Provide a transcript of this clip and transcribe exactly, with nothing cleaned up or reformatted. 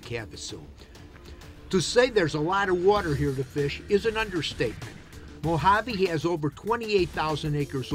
Havasu. To say there's a lot of water here to fish is an understatement. Mojave has over twenty-eight thousand acres